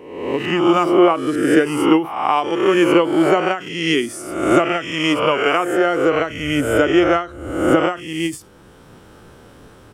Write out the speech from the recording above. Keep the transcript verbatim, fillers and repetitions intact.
Wielu lat do specjalistów, a pod koniec roku zabraknie miejsc. Zabraknie miejsc na operacjach, zabraknie miejsc w zabiegach, zabraknie miejsc